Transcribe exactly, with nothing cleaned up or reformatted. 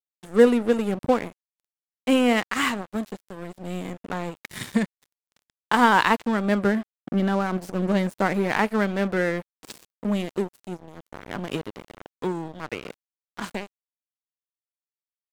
really, really important. And I have a bunch of stories, man. Like, uh, I can remember, you know what, I'm just going to go ahead and start here. I can remember when, ooh, excuse me, I'm sorry, I'm going to edit it. Ooh, my bad. Okay.